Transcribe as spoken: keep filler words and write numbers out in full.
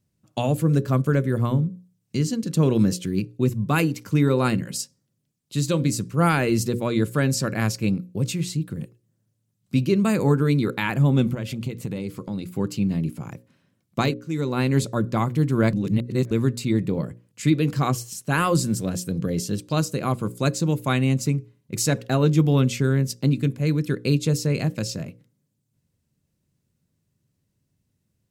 all from the comfort of your home, isn't a total mystery with Byte clear aligners. Just don't be surprised if all your friends start asking, what's your secret? Begin by ordering your at-home impression kit today for only fourteen ninety-five dollars. Byte clear aligners are doctor-direct delivered to your door. Treatment costs thousands less than braces, plus they offer flexible financing, accept eligible insurance, and you can pay with your H S A F S A.